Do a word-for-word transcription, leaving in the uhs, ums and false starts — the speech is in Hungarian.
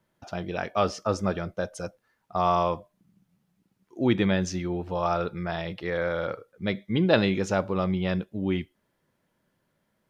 látványvilág, az, az nagyon tetszett. A új dimenzióval, meg, meg minden igazából, amilyen új